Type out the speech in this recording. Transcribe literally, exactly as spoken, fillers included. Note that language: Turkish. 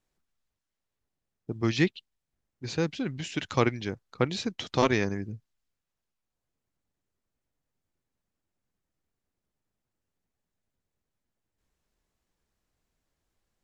Ya böcek mesela bir, sürü- bir sürü karınca. Karınca seni tutar yani bir de.